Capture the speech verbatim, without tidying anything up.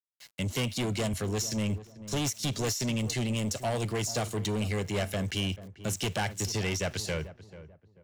And thank you again for listening. Please keep listening and tuning in to all the great stuff we're doing here at the F M P. Let's get back to today's episode.